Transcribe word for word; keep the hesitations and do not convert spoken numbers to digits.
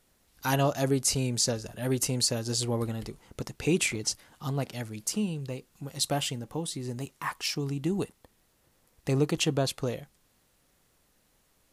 I know every team says that. Every team says this is what we're going to do. But the Patriots, unlike every team, they especially in the postseason, they actually do it. They look at your best player.